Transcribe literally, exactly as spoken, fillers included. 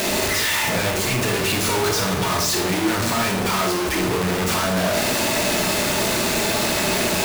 And I think that if you focus on the positivity, you're going to find positive people, you're going to find that